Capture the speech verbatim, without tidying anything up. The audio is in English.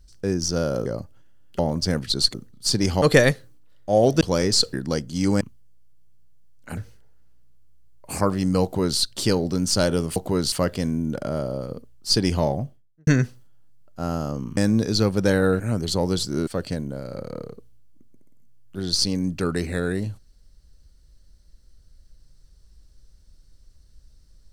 is uh all in San Francisco City Hall. Okay, all the place like you and Harvey Milk was killed inside of the was fucking uh, City Hall. Mm-hmm. Um, and is over there. I don't know, there's all this uh, fucking. Uh, there's a scene in Dirty Harry.